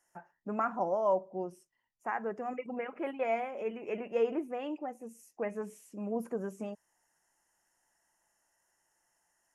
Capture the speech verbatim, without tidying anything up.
no Marrocos, sabe? Eu tenho um amigo meu que ele é, ele, ele, e aí ele vem com essas, com essas músicas assim.